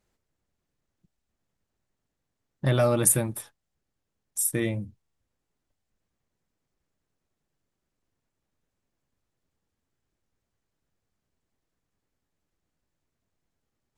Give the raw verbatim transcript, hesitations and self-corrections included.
El adolescente. Sí.